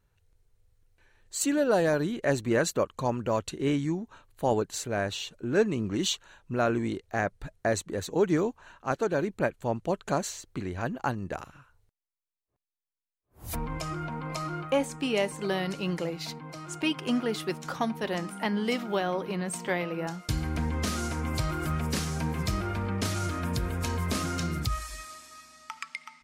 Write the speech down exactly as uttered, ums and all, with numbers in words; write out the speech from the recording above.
Sila layari sbs.com.au forward slash learn English melalui app S B S Audio atau dari platform podcast pilihan anda. S B S Learn English. Speak English with confidence and live well in Australia.